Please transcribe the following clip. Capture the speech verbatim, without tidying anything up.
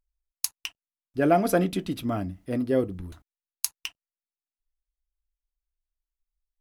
Jalang'o sani tiyo tich mane? En jaod bura.